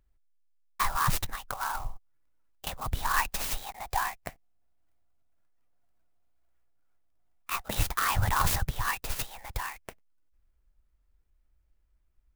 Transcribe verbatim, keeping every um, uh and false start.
I lost my glow. It will be hard to see in the dark. At least I would also be hard to see in the dark.